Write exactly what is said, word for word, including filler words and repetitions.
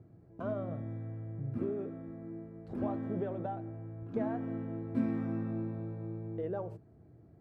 un, deux, trois coups vers le bas, quatre. Et là, on